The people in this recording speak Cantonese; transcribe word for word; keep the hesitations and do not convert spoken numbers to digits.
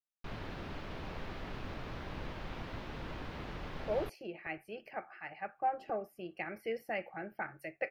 保持孩子及鞋盒乾燥是減少細菌繁殖的